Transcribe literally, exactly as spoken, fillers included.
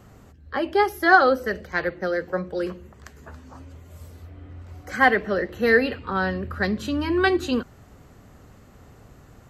I guess so, said Caterpillar grumpily. Caterpillar carried on, crunching and munching.